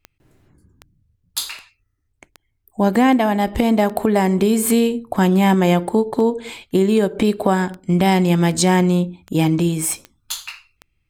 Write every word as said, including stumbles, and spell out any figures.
Waganda wanapenda kula ndizi kwa nyama ya kuku iliyopikwa ndani ya majani ya ndizi.